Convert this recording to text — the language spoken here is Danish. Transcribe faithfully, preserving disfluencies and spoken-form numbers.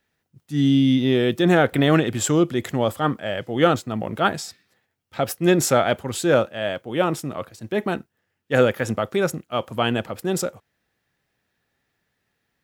De, øh, den her gnavende episode blev knurret frem af Bo Jørgensen og Morten Greis. Papsnenser er produceret af Bo Jørgensen og Christian Beckmann. Jeg hedder Christian Bak Petersen, og på vegne af Papsnenser